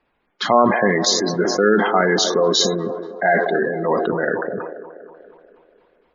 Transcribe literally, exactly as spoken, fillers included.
Tom Hanks is the third highest grossing actor in North America.